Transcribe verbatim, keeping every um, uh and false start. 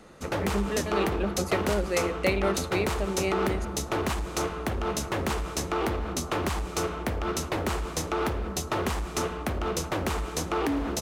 Por ejemplo, en el, los conciertos de Taylor Swift también es...